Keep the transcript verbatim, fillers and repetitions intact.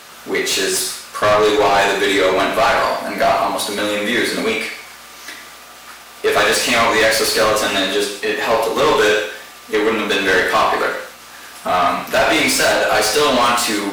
which is probably why the video went viral and got almost a million views in a week. If I just came out with the exoskeleton and just it helped a little bit, it wouldn't have been very popular. Um, that being said, I still want to